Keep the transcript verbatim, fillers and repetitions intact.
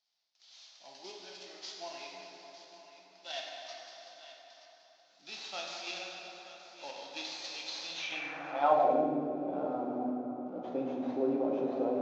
I will have to explain that this facia, or this extension housing, um, extension sleeve I should say,